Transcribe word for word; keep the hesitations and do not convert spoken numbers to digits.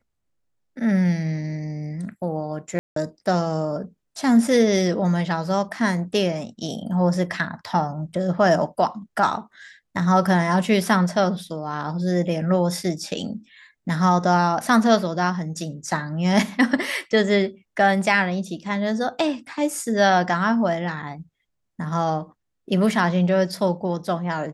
嗯，我觉得像是我们小时候看电影或是卡通，就是会有广告，然后可能要去上厕所啊，或是联络事情，然后都要上厕所都要很紧张，因为就是跟家人一起看，就是说，哎、开始了，赶快回来，然后一不小心就会错过重要的